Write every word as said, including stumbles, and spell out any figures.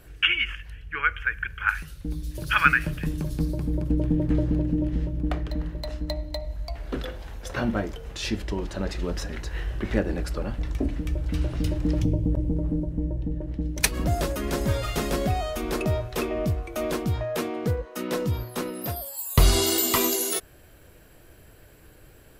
Please, your website. Goodbye. Have a nice day. Stand by to shift to alternative website. Prepare the next one. Huh?